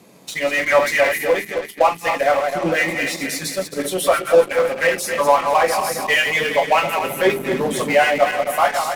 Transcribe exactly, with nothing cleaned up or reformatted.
On the M L T A forty, it's one thing to have a full air conditioning system, but it's also important to have the vents in the right places. Down here we've got one for the feet, but also be aimed up at the face.